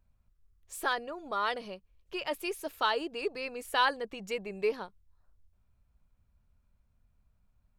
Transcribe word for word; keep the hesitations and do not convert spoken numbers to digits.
ਸਾਨੂੰ ਮਾਣ ਹੈ ਕੀ ਅਸੀਂ ਸਫ਼ਾਈ ਦੇ ਬੇਮਿਸਾਲ ਨਤੀਜੇ ਦਿੰਦੇ ਹਾਂ।